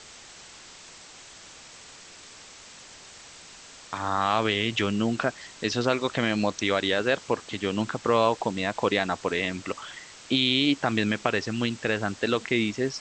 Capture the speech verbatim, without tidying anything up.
Ah, ve, yo nunca, eso es algo que me motivaría a hacer porque yo nunca he probado comida coreana, por ejemplo. Y también me parece muy interesante lo que dices